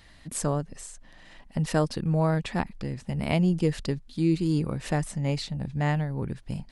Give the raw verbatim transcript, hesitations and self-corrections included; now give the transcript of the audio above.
saw this and felt it more attractive than any gift of beauty or fascination of manner would have been.